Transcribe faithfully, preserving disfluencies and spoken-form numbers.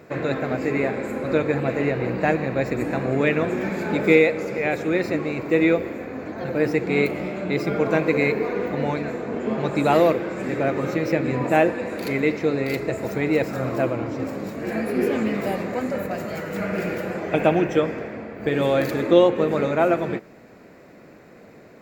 con toda esta materia, con todo lo que es materia ambiental, que me parece que está muy bueno y que a su vez el Ministerio me parece que es importante que como motivador de la conciencia ambiental el hecho de esta expoferia es fundamental para nosotros. Conciencia ambiental, ¿cuánto falta? Falta mucho, pero entre todos podemos lograr la competencia.